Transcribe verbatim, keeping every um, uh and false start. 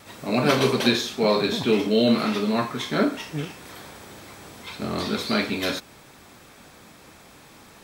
I want to have a look at this while it's still warm under the microscope. So I'm just making a